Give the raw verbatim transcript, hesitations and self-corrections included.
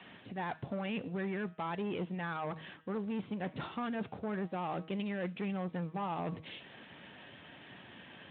to that point where your body is now releasing a ton of cortisol, getting your adrenals involved.